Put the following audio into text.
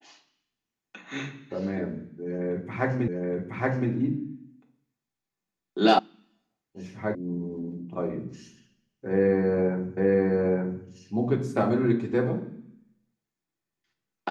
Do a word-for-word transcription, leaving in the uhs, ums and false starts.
تمام. آه، في حجم آه، في حجم الايد. لا. مش في حجم. مم، طيب. آه، آه، ممكن تستعمله للكتابة.